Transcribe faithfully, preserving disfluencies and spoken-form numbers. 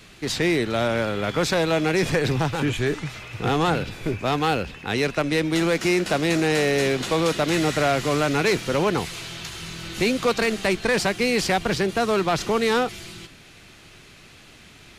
Sí, la, la cosa de las narices va, sí, sí. va mal, va mal. Ayer también Bilbekin, también eh, un poco también otra con la nariz, pero bueno. cinco treinta y tres aquí, se ha presentado el Baskonia.